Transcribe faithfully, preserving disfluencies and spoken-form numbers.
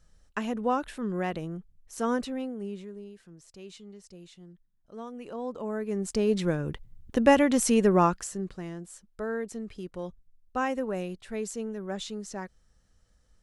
I had walked from Reading, sauntering leisurely from station to station along the old Oregon stage road, the better to see the rocks and plants, birds and people, by the way tracing the rushing sac-